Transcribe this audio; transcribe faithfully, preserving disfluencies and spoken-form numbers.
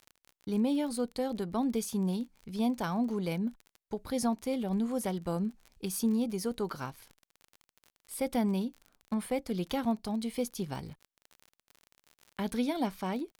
Les meilleurs auteurs de bande dessinée viennent à Angoulême pour présenter leurs nouveaux albums et signer des autographes. Cette année, on fête les quarante ans du festival. Adrien Lafaille,